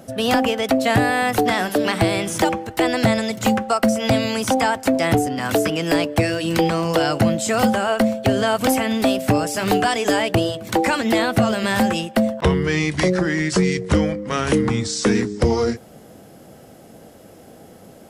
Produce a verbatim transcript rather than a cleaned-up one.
It's me, I'll give it a chance. Now take my hand, stop it, and the man on the jukebox, and then we start to dance. And now I'm singing like, girl, you know I want your love. Your love was handmade for somebody like me. Come on now, follow my lead. I may be crazy, don't mind me, say boy.